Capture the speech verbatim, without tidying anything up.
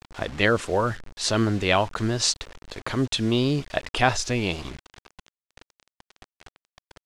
I therefore summoned the alchemist to come to me at Castellane.